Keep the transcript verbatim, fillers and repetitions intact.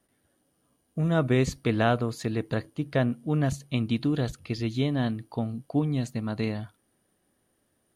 Una vez pelado se le practican unas hendiduras que rellenan con cuñas de madera.